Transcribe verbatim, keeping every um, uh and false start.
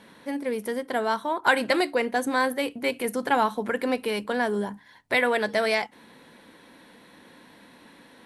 Entrevistas de trabajo. Ahorita me cuentas más de, de qué es tu trabajo porque me quedé con la duda. Pero bueno, te voy a,